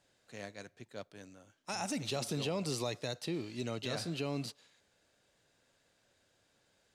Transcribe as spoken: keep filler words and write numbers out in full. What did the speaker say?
okay, I got to pick up in. Uh, I, I think Justin Jones is like that too. You know, Justin yeah. Jones.